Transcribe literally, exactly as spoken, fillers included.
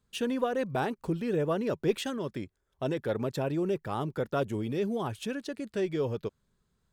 શનિવારે બેંક ખુલ્લી રહેવાની અપેક્ષા નહોતી અને કર્મચારીઓને કામ કરતા જોઈને હું આશ્ચર્યચકિત થઈ ગયો હતો.